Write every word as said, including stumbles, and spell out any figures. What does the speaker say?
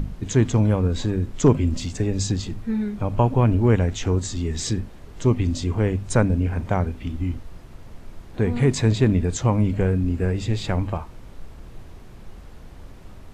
最重要的是作品集这件事情，嗯，然后包括你未来求职也是，作品集会占了你很大的比率，对，可以呈现你的创意跟你的一些想法。